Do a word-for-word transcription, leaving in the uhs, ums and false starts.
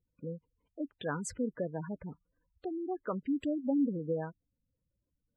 میں ایک ٹرانسفر کر رہا تھا تو میرا کمپیوٹر بند ہو گیا۔